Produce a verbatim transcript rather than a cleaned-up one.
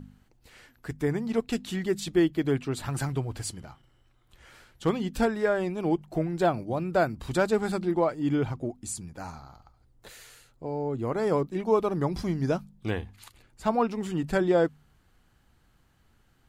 그때는 이렇게 길게 집에 있게 될 줄 상상도 못했습니다. 저는 이탈리아에 있는 옷 공장, 원단, 부자재 회사들과 일을 하고 있습니다. 어, 열에 여, 일곱, 여덟은 명품입니다. 네. 삼월 중순 이탈리아의